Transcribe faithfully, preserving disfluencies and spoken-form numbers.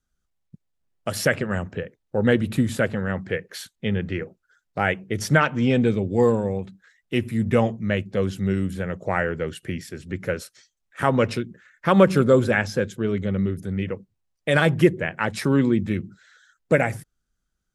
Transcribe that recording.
a second round pick or maybe two second round picks in a deal. Like, it's not the end of the world if you don't make those moves and acquire those pieces, because how much, how much are those assets really going to move the needle? And I get that. I truly do. But I